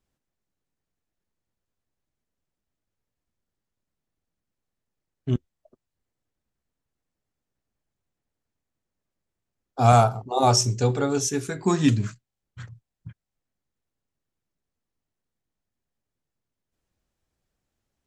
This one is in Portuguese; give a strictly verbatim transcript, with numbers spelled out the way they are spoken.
Ah, nossa, então para você foi corrido.